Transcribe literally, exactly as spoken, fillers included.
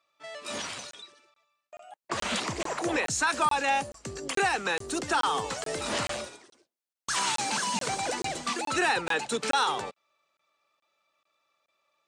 Começa agora Drama Total. Drama Total.